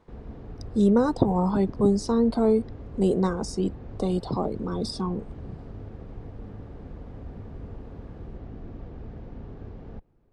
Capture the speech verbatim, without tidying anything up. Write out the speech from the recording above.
姨媽同我去半山區列那士地台買餸